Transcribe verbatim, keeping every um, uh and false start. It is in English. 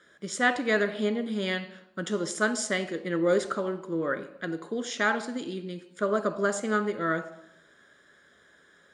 They sat together hand in hand until the sun sank in a rose-colored glory, and the cool shadows of the evening fell like a blessing on the earth.